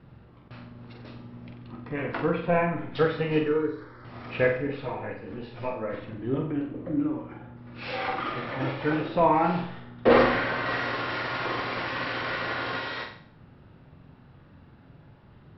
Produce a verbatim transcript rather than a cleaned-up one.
Okay, first time, first thing you do is check your saw height. Is this about right? A little bit lower. Okay, let's turn the saw on.